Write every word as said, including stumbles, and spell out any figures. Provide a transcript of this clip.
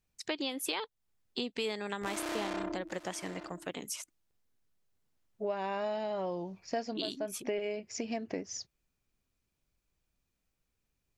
experiencia y piden una maestría en interpretación de conferencias. Wow, o sea, son Y sí, bastante exigentes.